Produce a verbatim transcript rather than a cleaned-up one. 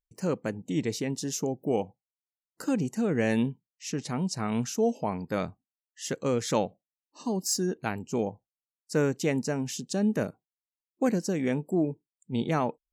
特本地的先知说过，克里特人是常常说谎的，是恶兽，好吃懒做，这见证是真的。为了这缘故，你要